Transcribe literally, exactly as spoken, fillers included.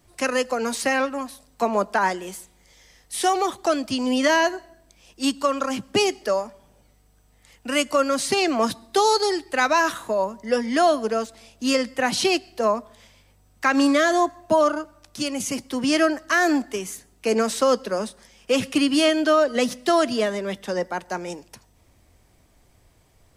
que reconocernos como tales. Somos continuidad y con respeto reconocemos todo el trabajo, los logros y el trayecto caminado por quienes estuvieron antes que nosotros escribiendo la historia de nuestro departamento.